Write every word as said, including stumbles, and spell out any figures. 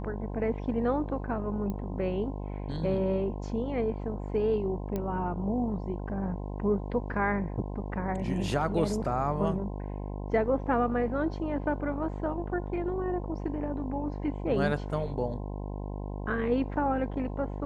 porque parece que ele não tocava muito bem, uhum. é, tinha esse anseio pela música, por tocar, tocar. Né? Já gostava. Um, já gostava, mas não tinha essa aprovação porque não era considerado bom o suficiente. Não era tão bom. Aí falaram que ele passou